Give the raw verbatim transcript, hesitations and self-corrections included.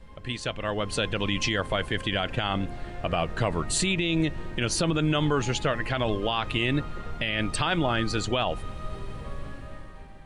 A piece up on our website, W G R five fifty dot com, about covered seating. You know, some of the numbers are starting to kind of lock in, and timelines as well.